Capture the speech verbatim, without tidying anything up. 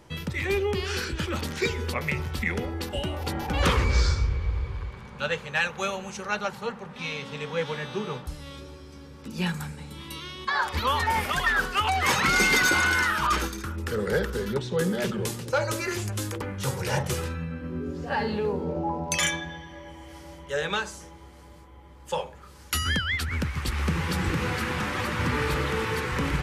La FIFA mintió. No dejen el huevo mucho rato al sol porque se le puede poner duro. Llámame. ¡No, no, no! Pero jefe, yo soy negro. ¿Sabes lo que eres? Chocolate. Salud. Y además, fome.